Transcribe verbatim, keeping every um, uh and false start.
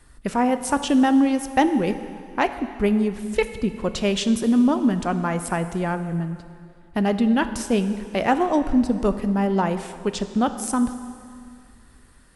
If I had such a memory as Benwick, I could bring you fifty quotations in a moment on my side of the argument, and I do not think I ever opened a book in my life which had not some